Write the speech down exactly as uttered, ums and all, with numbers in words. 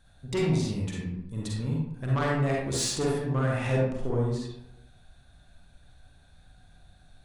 Dignity entered into me, and my neck was stiff and my head poised.